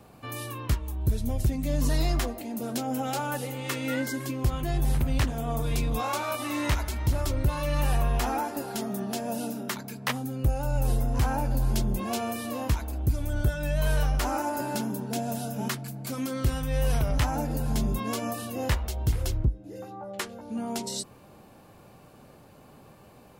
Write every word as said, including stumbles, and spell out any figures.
Cause my fingers ain't working, but my heart is. If you wanna let me know where you are, babe, I could come and love, I could come and love, I could come and love, I could come and love, yeah. I could come and love, yeah. I could come and love, I could come and love, yeah. I could come and love, yeah. No, just